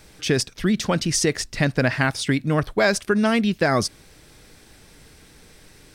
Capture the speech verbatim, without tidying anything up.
Purchased three twenty-six tenth and a half Street Northwest for ninety thousand dollars.